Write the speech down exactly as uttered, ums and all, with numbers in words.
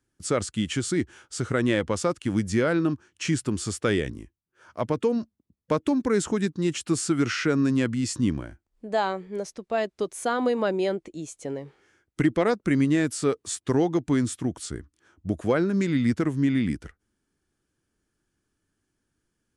царские часы, сохраняя посадки в идеальном чистом состоянии. А потом, потом происходит нечто совершенно необъяснимое. Да, наступает тот самый момент истины. Препарат применяется строго по инструкции, буквально миллилитр в миллилитр.